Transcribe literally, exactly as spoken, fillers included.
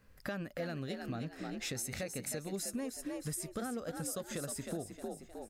כאן אלן ריקמן, ששיחק את סוורוס סנייפ, וסיפרה לו את הסוף של הסיפור.